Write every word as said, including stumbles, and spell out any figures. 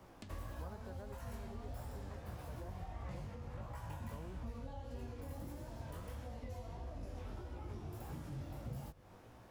وانا شغال السنه دي اكون نجم نجاح قوي.